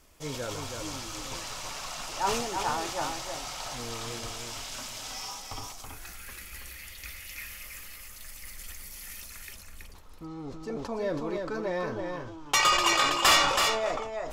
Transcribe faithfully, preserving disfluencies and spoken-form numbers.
양념 다 하자. 음. 음, 찜통에 물이 끓네.